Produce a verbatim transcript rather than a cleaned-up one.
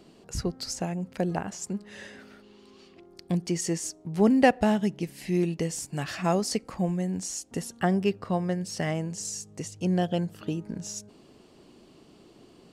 sozusagen verlassen. Und dieses wunderbare Gefühl des Nachhausekommens, des Angekommenseins, des inneren Friedens,